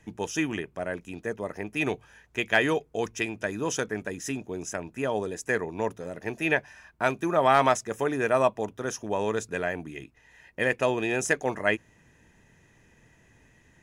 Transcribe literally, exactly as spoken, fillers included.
imposible para el quinteto argentino, que cayó ochenta y dos a setenta y cinco en Santiago del Estero, norte de Argentina, ante una Bahamas que fue liderada por tres jugadores de la N B A. El estadounidense con raíz